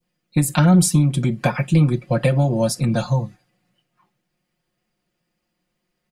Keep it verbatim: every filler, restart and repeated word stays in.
His arms seemed to be battling with whatever was in the hole.